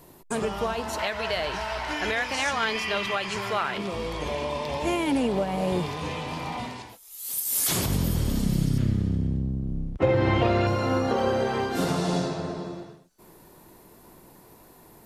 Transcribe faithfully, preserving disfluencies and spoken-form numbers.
one hundred flights every day. American Airlines knows why you fly. Anyway.